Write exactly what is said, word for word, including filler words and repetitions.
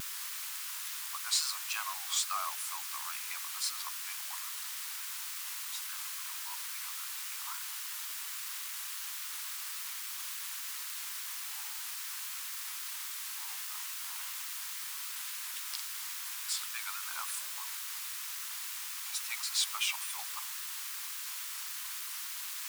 But this is a general style filter right here, but this is a big one. It's definitely a lot bigger than the uh, this is bigger than the F four. This takes a special filter.